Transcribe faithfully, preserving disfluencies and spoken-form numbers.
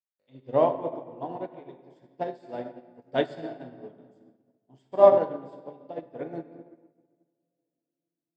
Hidrópolis belangrike elektrisiteitslyn vir duisende inwoners. Ons vra dat die munisipaliteit dringend